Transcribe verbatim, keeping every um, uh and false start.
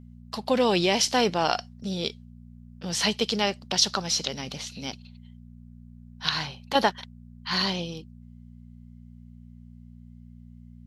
心を癒したい場にもう最適な場所かもしれないですね。はい。ただ、はい。